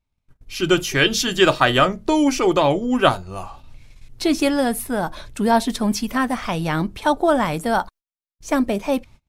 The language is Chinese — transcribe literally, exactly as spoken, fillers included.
使得全世界的海洋都受到污染了。这些垃圾主要是从其他的海洋飘过来的，像北太